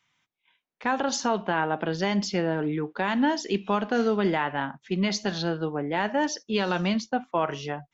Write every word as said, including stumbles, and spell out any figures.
Cal ressaltar la presència de llucanes i porta adovellada, finestres adovellades i elements de forja.